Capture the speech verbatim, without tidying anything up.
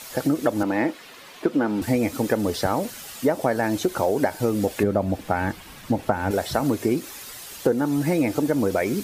các nước Đông Nam Á. Trước năm hai nghìn không trăm mười sáu, giá khoai lang xuất khẩu đạt hơn một triệu đồng một tạ, một tạ là sáu mươi ki lô gam. Từ năm hai nghìn không trăm mười bảy